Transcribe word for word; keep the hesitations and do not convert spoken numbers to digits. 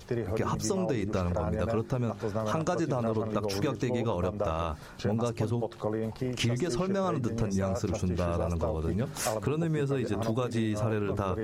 이렇게 합성되어 있다는 겁니다. 그렇다면 한 가지 단어로 딱 축약되기가 어렵다. 뭔가 계속 길게 설명하는 듯한 뉘앙스를 준다라는 거거든요. 그런 의미에서 이제 두 가지 사례를 다